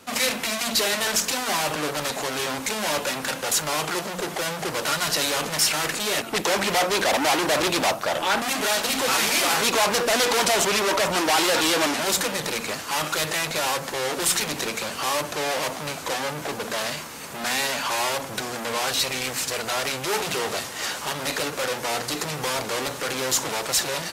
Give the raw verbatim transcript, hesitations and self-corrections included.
फिर TV channels क्यों आप लोगों ने खोले हो, क्यों आप एंकर पर्सन, आप लोगों को कौम को बताना चाहिए, आपने स्टार्ट किया है। कौम की बात नहीं कर रहा, मैं आलिम बरादरी की बात कर रहा हूँ। आलिम बरादरी को बरादरी को आपने पहले कौन सा उसूली वक़्फ़ मनवा लिया कि ये मन उसके भी तरीके हैं। आप कहते हैं कि आप उसके भी तरीके हैं, आप अपनी कौम को बताएं। मैं आप नवाज शरीफ जरदारी जो भी लोग हैं, हम निकल पड़े बाहर, जितनी बार दौलत पड़ी है उसको वापस ले आए।